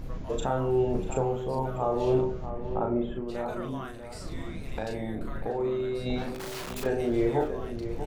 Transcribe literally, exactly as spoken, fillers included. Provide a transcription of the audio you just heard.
Chang Chong-song, Harun, Amisu, and Oi Chen Yu.